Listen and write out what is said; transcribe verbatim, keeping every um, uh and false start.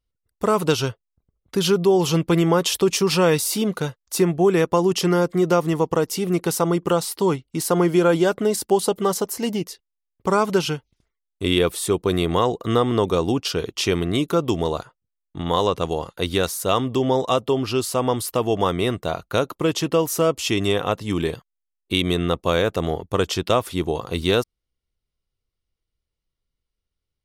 Правда же? Ты же должен понимать, что чужая симка, тем более полученная от недавнего противника, самый простой и самый вероятный способ нас отследить. Правда же?» Я все понимал намного лучше, чем Ника думала. Мало того, я сам думал о том же самом с того момента, как прочитал сообщение от Юли. Именно поэтому, прочитав его, я